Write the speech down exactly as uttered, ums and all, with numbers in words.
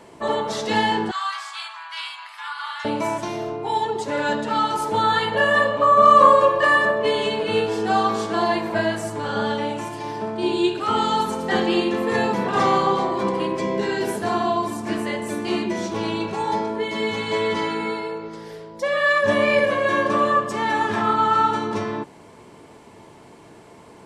Und stellt euch in den Kreis und hört aus meinem Munde, wie ich auf Schleifes weiß. Die Kost verdient für Frau und Kind, ist ausgesetzt im Steg und Weg. Der Rede und der Rang.